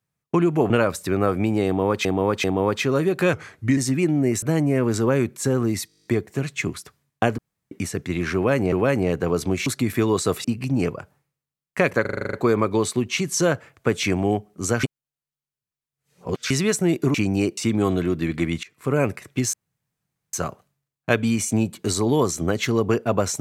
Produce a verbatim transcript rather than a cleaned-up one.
У любого нравственно вменяемого человека безвинные здания вызывают целый спектр чувств. От и сопереживания до возмущения философ и гнева. Как такое могло случиться? Почему? За что? Известный ручение Семен Людвигович Франк писал: «Объяснить зло значило бы обосновать